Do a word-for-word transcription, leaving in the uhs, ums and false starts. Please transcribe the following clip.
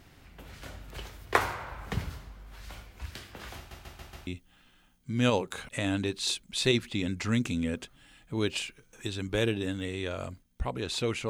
Milk and its safety in drinking it, which is embedded in a uh, probably a social